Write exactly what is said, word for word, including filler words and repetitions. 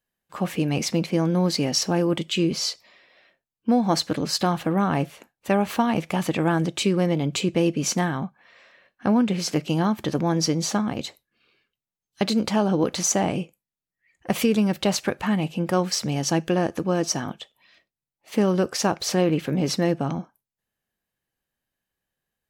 Coffee makes me feel nauseous, so I order juice. More hospital staff arrive. There are five gathered around the two women and two babies now. I wonder who's looking after the ones inside. I didn't tell her what to say. A feeling of desperate panic engulfs me as I blurt the words out. Phil looks up slowly from his mobile.